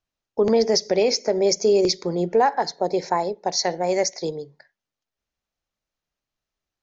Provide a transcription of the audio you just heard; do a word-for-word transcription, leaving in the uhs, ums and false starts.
Un mes després també estigué disponible a Spotify per servei de streaming.